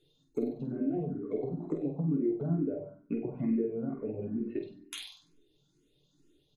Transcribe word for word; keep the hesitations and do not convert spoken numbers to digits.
Omukira Nile ogurikukomoka omuri Uganda niguhenderera omuri Misiri.